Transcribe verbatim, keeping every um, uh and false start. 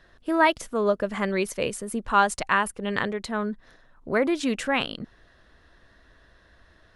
He liked the look of Henry's face as he paused to ask in an undertone, "Where did you train?"